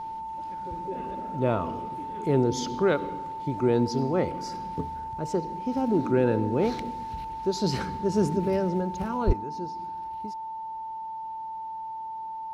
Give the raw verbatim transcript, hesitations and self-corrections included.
Now, in the script, he grins and winks. I said, he doesn't grin and wink. This is, this is the man's mentality. This is,